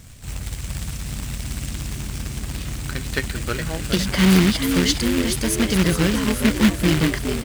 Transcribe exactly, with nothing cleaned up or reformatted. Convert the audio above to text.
Ich kann mir nicht vorstellen, dass das mit dem Geröllhaufen unten in der